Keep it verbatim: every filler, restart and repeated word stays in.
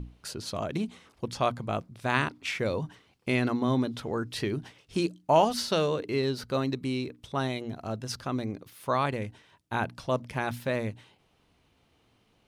Society. We'll talk about that show in a moment or two. He also is going to be playing uh, this coming Friday at Club Cafe